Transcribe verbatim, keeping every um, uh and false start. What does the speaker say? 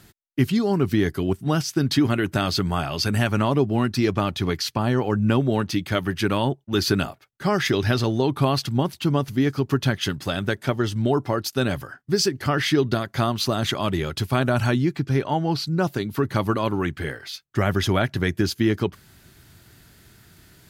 If you own a vehicle with less than two hundred thousand miles and have an auto warranty about to expire or no warranty coverage at all, listen up. CarShield has a low-cost month-to-month vehicle protection plan that covers more parts than ever. Visit carshield.com slash audio to find out how you could pay almost nothing for covered auto repairs. Drivers who activate this vehicle...